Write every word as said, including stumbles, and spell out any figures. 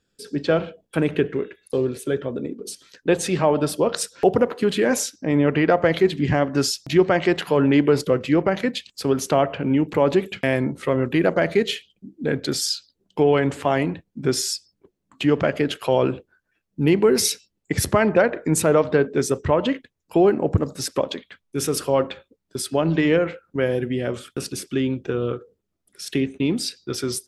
which are connected to it. So we'll select all the neighbors. Let's see how this works. Open up QGIS. In your data package, we have this geo package called neighbors.geo package. So we'll start a new project. And from your data package, let's just go and find this geo package called neighbors. Expand that. Inside of that, there's a project. Go and open up this project. This has got this one layer where we have just displaying the state names. This is